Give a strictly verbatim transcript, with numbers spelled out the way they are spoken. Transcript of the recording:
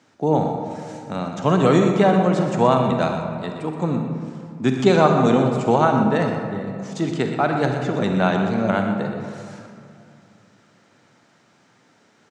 어, 저는 여유 있게 하는 걸 참 좋아합니다. 예, 조금 늦게 가고 뭐 이런 것도 좋아하는데 예, 굳이 이렇게 빠르게 할 필요가 있나 이런 생각을 하는데